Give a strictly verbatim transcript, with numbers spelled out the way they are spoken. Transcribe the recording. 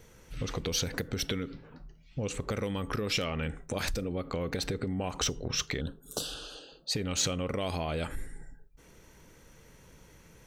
Olisiko tuossa ehkä pystynyt, olisi vaikka Roman Grosjeanin vaihtanut vaikka oikeasti jokin maksukuskiin. Siinä olisi saanut rahaa ja